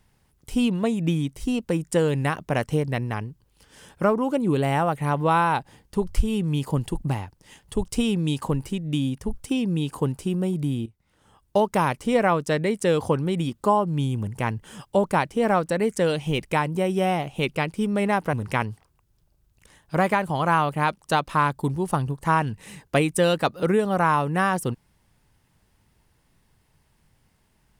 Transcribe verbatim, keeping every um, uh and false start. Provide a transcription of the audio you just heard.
ที่ไม่ดีที่ไปเจอณประเทศนั้นๆเรารู้กันอยู่แล้วอะครับว่าทุกที่มีคนทุกแบบทุกที่มีคนที่ดีทุกที่มีคนที่ไม่ดีโอกาสที่เราจะได้เจอคนไม่ดีก็มีเหมือนกันโอกาสที่เราจะได้เจอเหตุการณ์แย่ๆเหตุการณ์ที่ไม่น่าประเหมือนกันรายการของเราครับจะพาคุณผู้ฟังทุกท่านไปเจอกับเรื่องราวน่าสน